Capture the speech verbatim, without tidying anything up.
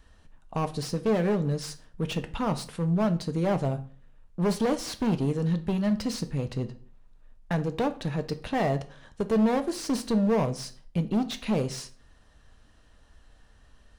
after severe illness, which had passed from one to the other, was less speedy than had been anticipated, and the doctor had declared that the nervous system was, in each case,